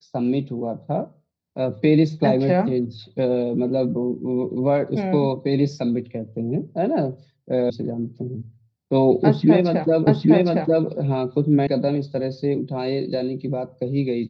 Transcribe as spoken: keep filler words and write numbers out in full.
Submit हुआ था, Paris climate अच्छा। चेंज, मतलब वर्ड उसको हम्म पेरिस समिट कहते हैं, है ना, अ, से जानते हैं। तो अच्छा उसमें अच्छा मतलब अच्छा उसमें अच्छा मतलब हाँ कुछ मैं कदम इस तरह से उठाए जाने की बात कही गई